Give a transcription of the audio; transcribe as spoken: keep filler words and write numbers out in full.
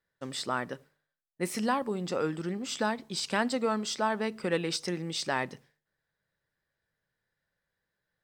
yaşamışlardı. Nesiller boyunca öldürülmüşler, işkence görmüşler ve köleleştirilmişlerdi.